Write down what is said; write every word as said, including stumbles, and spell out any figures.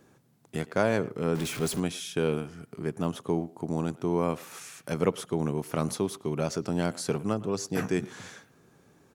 Jaká je, když vezmeš vietnamskou komunitu a evropskou nebo francouzskou, dá se to nějak srovnat vlastně ty